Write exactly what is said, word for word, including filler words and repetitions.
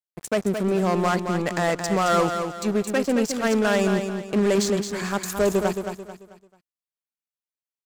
expecting from Micheál Martin uh, tomorrow. Do we expect any timeline in relation to perhaps further